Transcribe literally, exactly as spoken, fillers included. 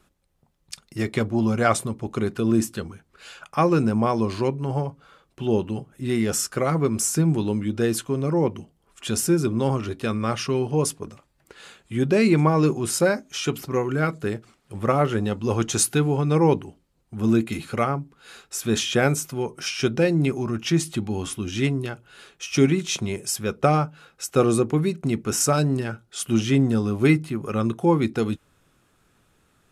яке було рясно покрите листями, але не мало жодного плоду, є яскравим символом юдейського народу в часи земного життя нашого Господа. Юдеї мали усе, щоб справляти враження благочестивого народу: великий храм, священство, щоденні урочисті богослужіння, щорічні свята, старозаповітні писання, служіння левитів, ранкові та вечірні